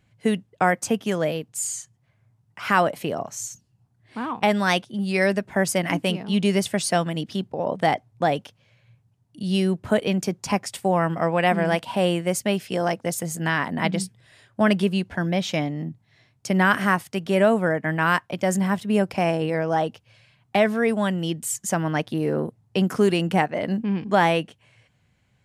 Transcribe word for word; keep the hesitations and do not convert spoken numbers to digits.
who articulates how it feels. Wow. And like you're the person, Thank I think you. you do this for so many people that like you put into text form or whatever, mm-hmm. like, hey, this may feel like this, this, and that. And mm-hmm. I just want to give you permission to not have to get over it or not. It doesn't have to be okay. Or like everyone needs someone like you, including Kevin. Mm-hmm. Like